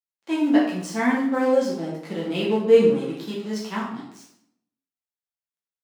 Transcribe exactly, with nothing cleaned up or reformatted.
thing but concern for Elizabeth could enable Bingley to keep his countenance.